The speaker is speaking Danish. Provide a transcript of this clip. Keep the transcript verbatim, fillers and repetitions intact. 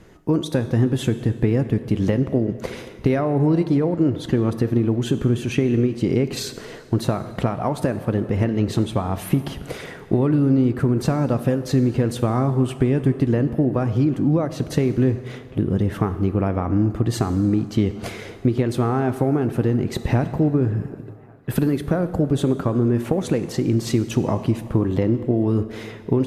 onsdag, da han besøgte bæredygtigt landbrug. Det er overhovedet ikke i orden, skriver Stephanie Lose på det sociale medie X. Hun tager klart afstand fra den behandling, som Svarer fik. Ordlyden i kommentarer, der faldt til Michael Svarer hos bæredygtigt landbrug, var helt uacceptable, lyder det fra Nikolaj Wammen på det samme medie. Michael Svarer er formand for den ekspertgruppe, for den ekspertgruppe, som er kommet med forslag til en C O to afgift på landbruget.